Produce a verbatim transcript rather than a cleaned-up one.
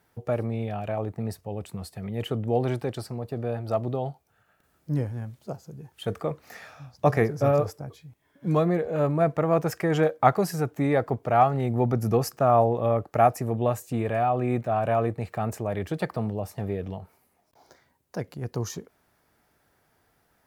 opermi a realitnými spoločnosťami. Niečo dôležité, čo som o tebe zabudol? Nie, nie, v zásade. Všetko? OK. Uh, môj, uh, moja prvá otázka je, že ako si sa ty ako právnik vôbec dostal uh, k práci v oblasti realít a realitných kancelárií? Čo ťa k tomu vlastne viedlo? Tak je to už